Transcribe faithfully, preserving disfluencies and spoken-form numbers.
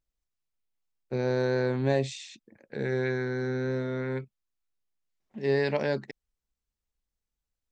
آه ماشي. آه ايه رأيك؟